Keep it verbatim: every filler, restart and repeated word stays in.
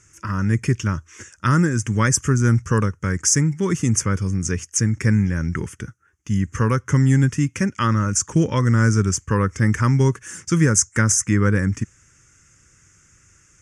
Arne Kittler. Arne ist Vice President Product bei Xing, wo ich ihn zweitausendsechzehn kennenlernen durfte. Die Product Community kennt Arne als Co-Organizer des Product Tank Hamburg sowie als Gastgeber der M T